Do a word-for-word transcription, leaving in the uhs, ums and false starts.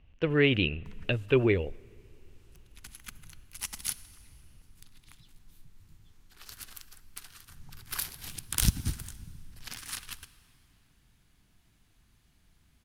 The reading of the will.